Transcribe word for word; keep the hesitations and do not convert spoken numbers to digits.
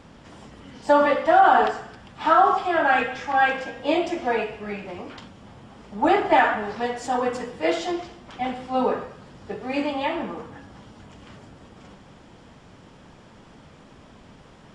So if it does, how can I try to integrate breathing with that movement so it's efficient and fluid, the breathing and the movement?